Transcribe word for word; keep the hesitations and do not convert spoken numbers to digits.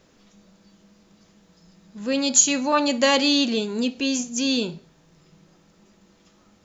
вы ничего не дарили не пизди